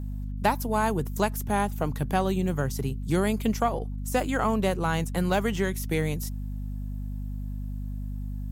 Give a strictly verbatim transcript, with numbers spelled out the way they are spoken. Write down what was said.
That's why with FlexPath from Capella University, you're in control. Set your own deadlines and leverage your experience